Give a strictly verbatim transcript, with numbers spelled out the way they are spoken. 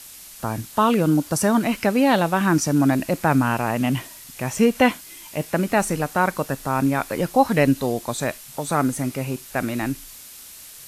paljon, mutta se on ehkä vielä vähän semmoinen epämääräinen käsite, että mitä sillä tarkoitetaan ja, ja kohdentuuko se osaamisen kehittäminen